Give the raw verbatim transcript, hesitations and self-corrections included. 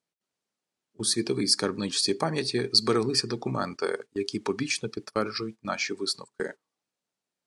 У світовій скарбничці пам'яті збереглися документи, які побічно підтверджують наші висновки.